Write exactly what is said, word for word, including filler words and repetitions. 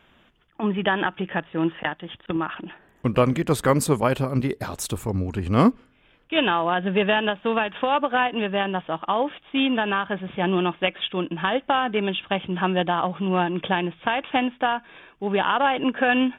um sie dann applikationsfertig zu machen. Und dann geht das Ganze weiter an die Ärzte, vermute ich, ne? Genau, also wir werden das soweit vorbereiten, wir werden das auch aufziehen. Danach ist es ja nur noch sechs Stunden haltbar. Dementsprechend haben wir da auch nur ein kleines Zeitfenster, wo wir arbeiten können.